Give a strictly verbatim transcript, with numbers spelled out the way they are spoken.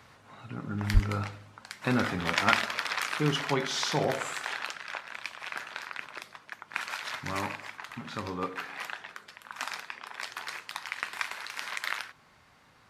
I don't remember anything like that. Feels quite soft. Well, let's have a look.